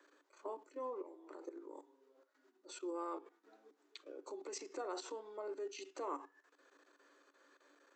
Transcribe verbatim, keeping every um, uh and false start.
proprio l'ombra dell'uomo, la sua eh, complessità, la sua malvagità.